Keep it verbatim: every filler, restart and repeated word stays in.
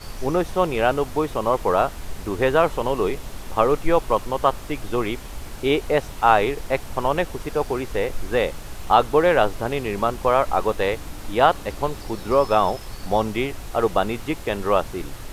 ঊনৈছশ নিৰানব্বৈ চনৰ পৰা দুহেজাৰ চনলৈ ভাৰতীয় প্ৰত্নতাত্ত্বিক জৰীপ (এ এছ আই)ৰ এক খননে সূচিত কৰিছে যে আকবৰে ৰাজধানী নিৰ্মাণ কৰাৰ আগতে ইয়াত এখন ক্ষুদ্ৰ গাঁও, মন্দিৰ আৰু বাণিজ্যিক কেন্দ্ৰ আছিল।